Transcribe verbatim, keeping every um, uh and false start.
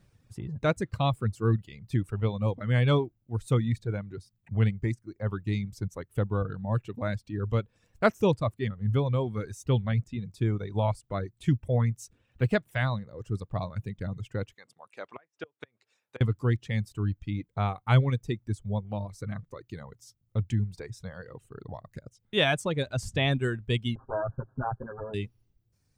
season. That's a conference road game, too, for Villanova. I mean, I know we're so used to them just winning basically every game since like February or March of last year, but that's still a tough game. I mean, Villanova is still nineteen and two. They lost by two points. They kept fouling, though, which was a problem, I think, down the stretch against Marquette. But I still think they have a great chance to repeat. Uh, I want to take this one loss and act like, you know, it's a doomsday scenario for the Wildcats. Yeah, it's like a, a standard Big East loss that's not going to really